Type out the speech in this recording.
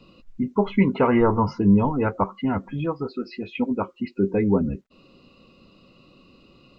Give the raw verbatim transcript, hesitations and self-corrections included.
Il poursuit une carrière d'enseignant et appartient à plusieurs associations d'artistes taïwanais.